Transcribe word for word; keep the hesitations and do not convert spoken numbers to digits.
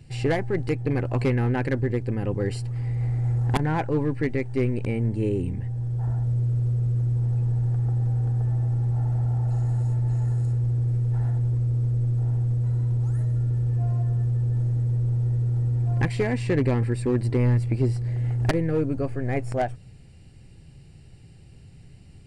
Should I predict the metal? Okay, no, I'm not gonna predict the metal burst. I'm not over predicting in game. Actually, I should have gone for Swords Dance because I didn't know we would go for Night Slash.